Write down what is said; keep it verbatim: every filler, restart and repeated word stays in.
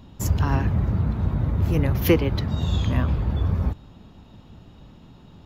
uh, you know, fitted now.